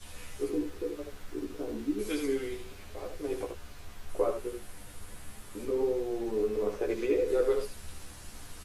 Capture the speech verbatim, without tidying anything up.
Em dois mil e quatro, né? quatro no, numa série B e agora